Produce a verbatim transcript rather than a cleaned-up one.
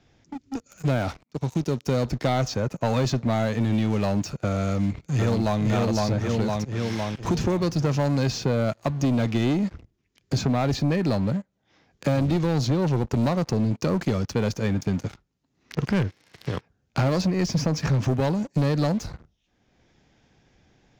nou ja, toch wel goed op de, op de kaart zet. Al is het maar in een nieuwe land. Um, heel lang, heel, ja, lang, heel lang, heel lang. Een goed voorbeeld daarvan is uh, Abdi Nagee, een Somalische Nederlander. En die won zilver op de marathon in Tokio twintig eenentwintig. Oké. Okay. Ja. Hij was in eerste instantie gaan voetballen in Nederland.